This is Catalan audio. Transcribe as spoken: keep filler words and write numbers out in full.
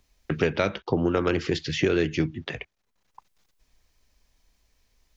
interpretat com una manifestació de Júpiter.